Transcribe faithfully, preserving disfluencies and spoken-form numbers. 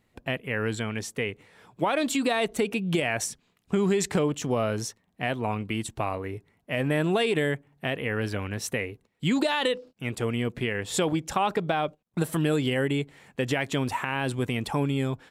at Arizona State. Why don't you guys take a guess who his coach was at Long Beach Poly and then later at Arizona State? You got it, Antonio Pierce. So we talk about the familiarity that Jack Jones has with Antonio,